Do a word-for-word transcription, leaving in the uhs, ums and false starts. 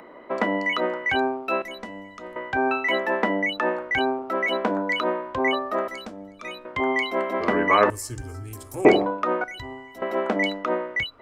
The revival seems to need hope.